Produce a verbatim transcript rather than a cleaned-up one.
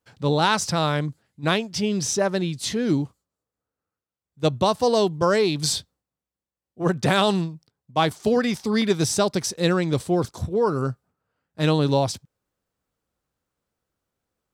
The last time, nineteen seventy-two, the Buffalo Braves were down by forty-three to the Celtics entering the fourth quarter and only lost